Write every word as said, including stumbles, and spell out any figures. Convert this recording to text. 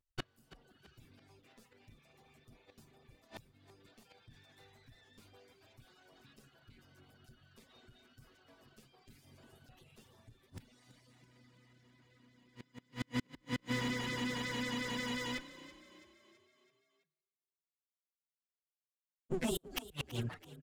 Game, game, game, game.